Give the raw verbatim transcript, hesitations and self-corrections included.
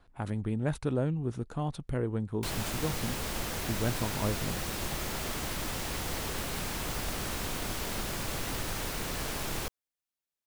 Having been left alone with the Carter periwinkles and forgotten, he went on idling.